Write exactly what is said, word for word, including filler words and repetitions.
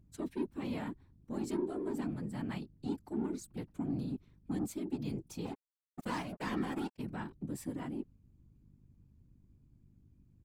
शपिफाइआ बयजोंबो मोजां मोनजानाय ई-कमार्स प्लेटफर्मनि मोनसे बिदिन्थि जाय दानारि एबा बोसोरारि